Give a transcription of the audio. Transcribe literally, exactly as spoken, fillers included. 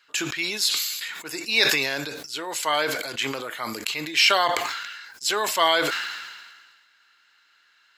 two P's with the E at the end, zero five at gmail dot com. The Candy Shop, zero five